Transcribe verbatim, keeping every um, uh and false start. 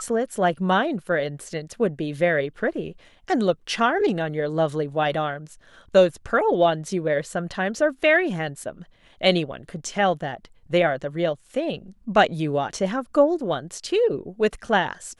slits like mine, for instance, would be very pretty and look charming on your lovely white arms. Those pearl ones you wear sometimes are very handsome. Anyone could tell that they are the real thing. But you ought to have gold ones, too, with clasps.